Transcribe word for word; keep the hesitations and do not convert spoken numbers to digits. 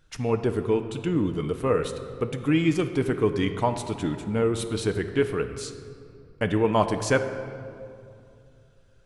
Much more difficult to do than the first, but degrees of difficulty constitute no specific difference, and you will not accept